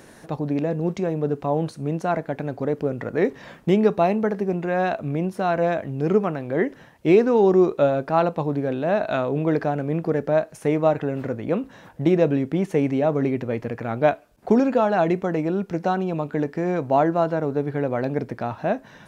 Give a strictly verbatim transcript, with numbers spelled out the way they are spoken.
பகுதியில் நூற்றி ஐம்பது பவுண்ட்ஸ் மின்சார கட்டண குறைப்புன்றது நீங்கள் பயன்படுத்துகின்ற மின்சார நிறுவனங்கள் ஏதோ ஒரு காலப்பகுதிகளில் உங்களுக்கான மின் குறைப்பை செய்வார்கள் என்றதையும் டிடபிள்யூபி செய்தியாக வெளியிட்டு வைத்திருக்கிறாங்க. குளிர்கால அடிப்படையில் பிரித்தானிய மக்களுக்கு வாழ்வாதார உதவிகளை வழங்குறதுக்காக